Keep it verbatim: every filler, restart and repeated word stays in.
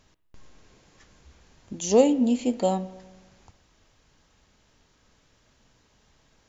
джой нифига